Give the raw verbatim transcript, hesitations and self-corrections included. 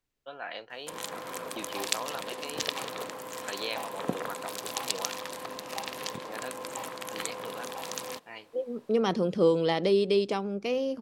Với lại em thấy chiều chiều tối là mấy cái thời gian mà mọi người hoạt động cũng nhiều á. Ra đó thư giãn được lắm. Hay. Nhưng nhưng mà thường thường là đi đi trong cái